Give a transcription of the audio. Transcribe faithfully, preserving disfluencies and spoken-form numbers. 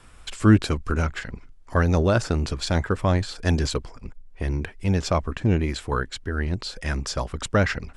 fruits of production are in the lessons of sacrifice and discipline, and in its opportunities for experience and self-expression.